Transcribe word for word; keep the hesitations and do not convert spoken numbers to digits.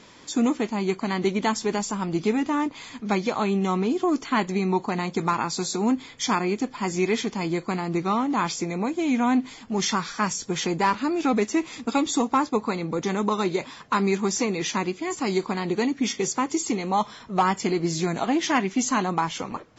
صنوف تهیه کنندگی دست به دست همدیگه بدن و یه آیین‌نامه‌ای رو تدوین بکنن که بر اساس اون شرایط پذیرش تهیه کنندگان در سینمای ایران مشخص بشه. در همین رابطه می‌خوایم صحبت بکنیم با جناب آقای امیرحسین شریفی از تهیه کنندگان پیشکسوت سینما و تلویزیون. آقای شریفی سلام بر شما.